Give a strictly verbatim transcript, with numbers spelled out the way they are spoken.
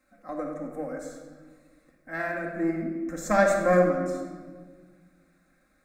other little voice, and at the precise moment